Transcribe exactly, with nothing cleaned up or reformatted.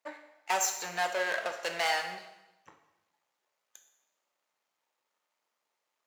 asked another of the men.